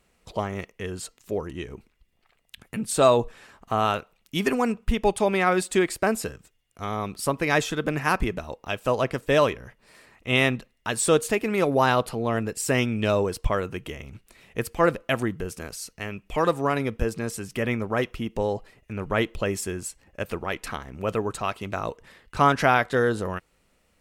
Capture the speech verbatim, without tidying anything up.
client is for you. And so uh, even when people told me I was too expensive, um, something I should have been happy about, I felt like a failure. And I, so it's taken me a while to learn that saying no is part of the game. It's part of every business, and part of running a business is getting the right people in the right places at the right time, whether we're talking about contractors or